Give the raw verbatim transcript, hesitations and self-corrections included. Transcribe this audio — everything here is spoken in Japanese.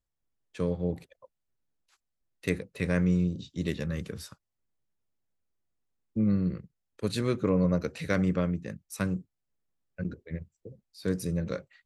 長方形の手、手紙入れじゃないけどさ。うん。ポチ袋のなんか手紙版みたいな。三三角のやつ。そういうやつになんか